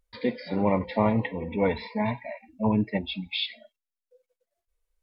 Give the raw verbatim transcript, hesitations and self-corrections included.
sticks, and when I'm trying to enjoy a snack, I have no intention of sharing.